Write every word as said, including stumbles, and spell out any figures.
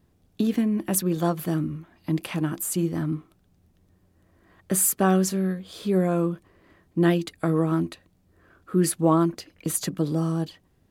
even as we love them and cannot see them. Espouser, hero, knight errant, whose wont is to belaud